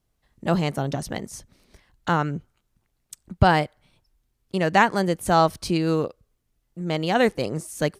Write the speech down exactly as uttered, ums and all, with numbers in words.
no hands-on adjustments. Um, but, you know, that lends itself to many other things. Like